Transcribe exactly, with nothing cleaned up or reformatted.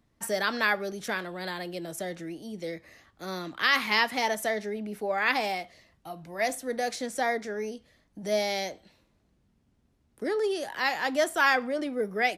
I said, I'm not really trying to run out and get no surgery either. Um, I have had a surgery before. I had a breast reduction surgery that really, I, I guess I really regret